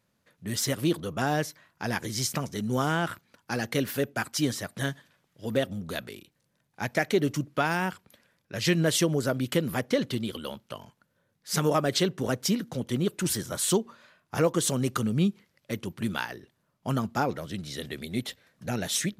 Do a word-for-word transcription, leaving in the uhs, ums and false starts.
de servir de base à la résistance des Noirs, à laquelle fait partie un certain Robert Mugabe. Attaquée de toutes parts, la jeune nation mozambicaine va-t-elle tenir longtemps? Samora Machel pourra-t-il contenir tous ces assauts alors que son économie est au plus mal? On en parle dans une dizaine de minutes dans la suite